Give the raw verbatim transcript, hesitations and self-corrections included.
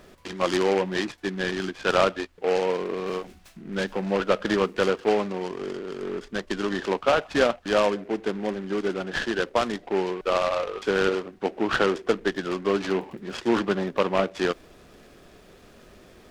imali u ovome istine ili se radi o nekom možda krivom telefonu s nekih drugih lokacija. Ja ovim putem molim ljude da ne šire paniku, da se pokušaju strpiti da dođu službene informacije.